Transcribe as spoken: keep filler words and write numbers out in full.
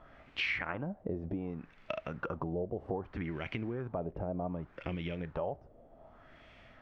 China is being a, a global force to be reckoned with by the time I'm a I'm a young adult.